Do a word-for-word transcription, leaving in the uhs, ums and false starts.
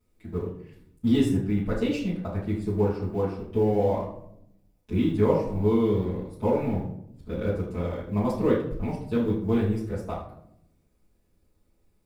Если ты ипотечник, а таких все больше и больше, то ты идешь в сторону этот, новостройки, потому что у тебя будет более низкая ставка.